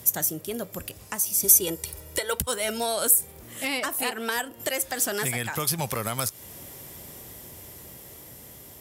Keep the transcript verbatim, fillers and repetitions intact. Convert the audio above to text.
está sintiendo, porque así se siente. Te lo podemos eh, afirmar eh, tres personas en acá. En el próximo programa